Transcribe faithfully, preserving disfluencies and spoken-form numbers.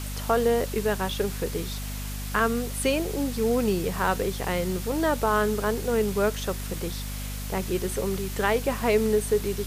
tolle Überraschung für dich. Am zehnten Juni habe ich einen wunderbaren, brandneuen Workshop für dich. Da geht es um die drei Geheimnisse, die dich